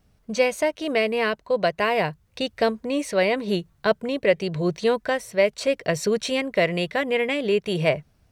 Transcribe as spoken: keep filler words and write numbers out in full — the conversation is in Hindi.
जैसा कि मैंने आपको बताया कि कंपनी स्वयं ही अपनी प्रतिभूतियों का स्वैच्छिक असूचीयन करने का निर्णय लेती है।